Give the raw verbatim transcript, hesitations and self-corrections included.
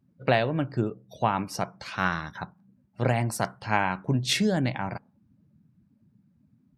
แปลว่ามันคือความศรัทธาครับแรงศรัทธาคุณเชื่อในอะไร